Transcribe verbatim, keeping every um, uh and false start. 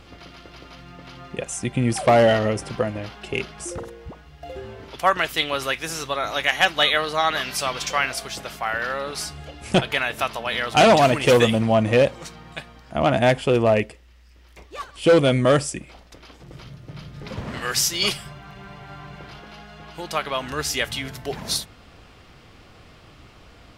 Yes, you can use fire arrows to burn their capes. Well, part of my thing was like this is what I, like I had light arrows on, and so I was trying to switch to the fire arrows. Again, I thought the light arrows. I don't want to kill them in one hit. I want to actually like show them mercy. Mercy. We'll talk about mercy after you.